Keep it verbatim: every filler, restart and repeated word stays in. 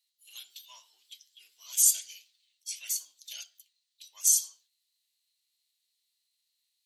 vingt-trois route de Brassalet, soixante-quatre, trois cents